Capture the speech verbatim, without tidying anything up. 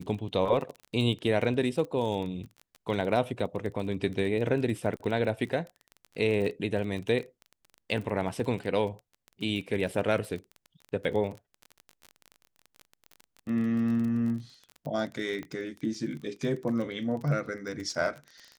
computador y ni siquiera renderizo con, con la gráfica, porque cuando intenté renderizar con la gráfica, eh, literalmente el programa se congeló y quería cerrarse, se pegó. Mm, joda, qué, qué difícil. Es que por lo mismo para renderizar